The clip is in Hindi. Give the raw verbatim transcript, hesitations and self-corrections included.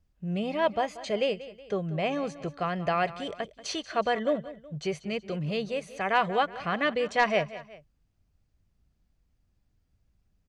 मेरा बस चले तो मैं उस दुकानदार की अच्छी खबर लूं जिसने तुम्हें ये सड़ा हुआ खाना बेचा है।